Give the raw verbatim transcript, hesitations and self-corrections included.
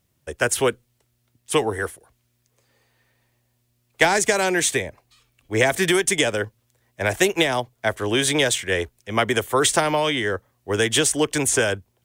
Like that's what, that's what we're here for. Guys got to understand, we have to do it together. And I think now, after losing yesterday, it might be the first time all year where they just looked and said,